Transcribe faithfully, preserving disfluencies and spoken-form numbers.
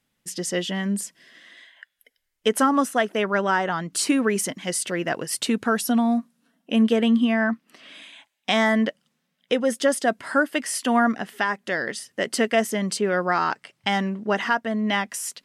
decisions. It's almost like they relied on too recent history that was too personal in getting here. And it was just a perfect storm of factors that took us into Iraq. And what happened next